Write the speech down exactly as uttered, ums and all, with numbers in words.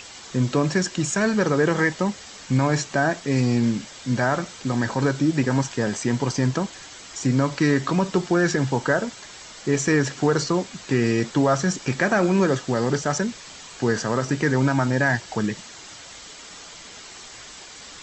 Entonces, quizá el verdadero reto no está en dar lo mejor de ti, digamos que al cien por ciento, sino que cómo tú puedes enfocar ese esfuerzo que tú haces, que cada uno de los jugadores hacen, pues ahora sí que de una manera colectiva